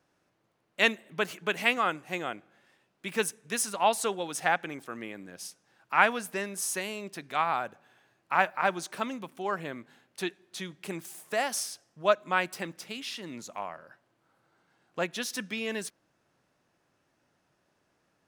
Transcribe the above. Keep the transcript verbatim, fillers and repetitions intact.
And but but hang on, hang on. Because this is also what was happening for me in this. I was then saying to God, I, I was coming before him to, to confess what my temptations are. Like just to be in his